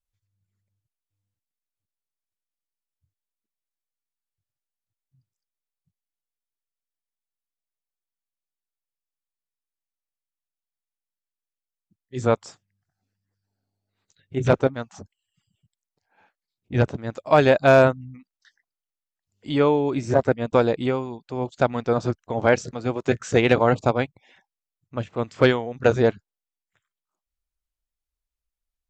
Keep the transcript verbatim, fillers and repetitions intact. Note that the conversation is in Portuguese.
Exato. Exatamente. Exatamente. Olha, hum, eu, exatamente, olha, eu estou a gostar muito da nossa conversa, mas eu vou ter que sair agora, está bem? Mas pronto, foi um um prazer.